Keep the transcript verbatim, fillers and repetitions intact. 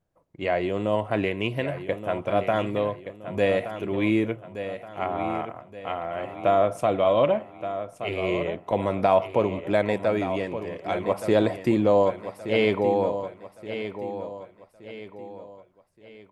Y hay unos alienígenas que están tratando de destruir a, a esta salvadora, eh, comandados por un planeta viviente, algo así al estilo Ego, Ego, Ego, Ego.